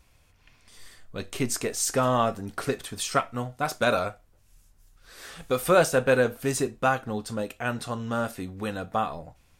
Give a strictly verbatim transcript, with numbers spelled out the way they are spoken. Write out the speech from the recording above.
where kids get scarred and clipped with shrapnel. That's better. But first I better visit Bagnall to make Anton Murphy win a battle.